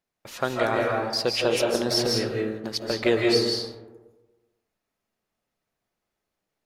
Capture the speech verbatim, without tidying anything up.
Fungi such as Penicillium aspergillus